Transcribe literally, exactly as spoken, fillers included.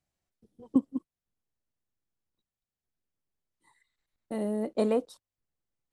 Ee, elek.